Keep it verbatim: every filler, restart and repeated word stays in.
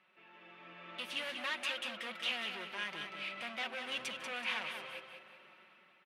If you have not taken good care of your body, then that will lead to poor health.